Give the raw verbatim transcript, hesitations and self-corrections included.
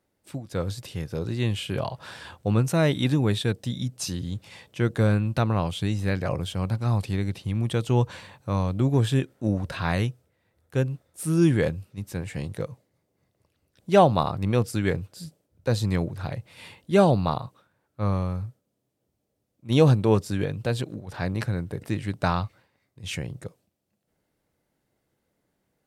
负责是铁则这件事哦，我们在一日为师的第一集就跟大门老师一起在聊的时候，他刚好提了一个题目叫做呃，如果是舞台跟资源你只能选一个，要么你没有资源但是你有舞台，要么呃你有很多的资源但是舞台你可能得自己去搭，你选一个。